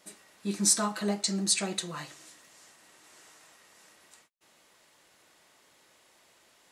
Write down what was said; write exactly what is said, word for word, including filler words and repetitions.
you can start collecting them straight away.